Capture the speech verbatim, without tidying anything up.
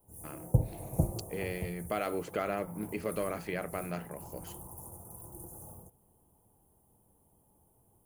eh, para buscar a, y fotografiar pandas rojos.